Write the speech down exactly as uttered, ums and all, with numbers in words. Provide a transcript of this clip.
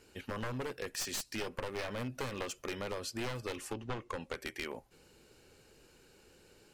El mismo nombre existió previamente en los primeros días del fútbol competitivo.